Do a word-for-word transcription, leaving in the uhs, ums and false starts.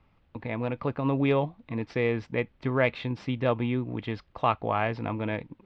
Okay, I'm going to click on the wheel, and it says that direction C W, which is clockwise, and I'm going to